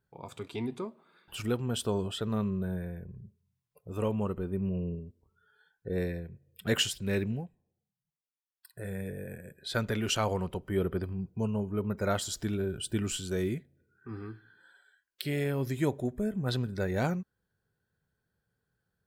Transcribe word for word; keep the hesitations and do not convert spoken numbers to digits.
αυτοκίνητο. Τους βλέπουμε στο, σε έναν ε, δρόμο, ρε παιδί μου, ε, έξω στην έρημο, ε, σε ένα τελείως άγωνο τοπίο, ρε παιδί μου, μόνο βλέπουμε τεράστιους στήλ, στήλους της ΔΕΗ. Mm-hmm. Και οδηγεί ο Κούπερ μαζί με την Νταϊάν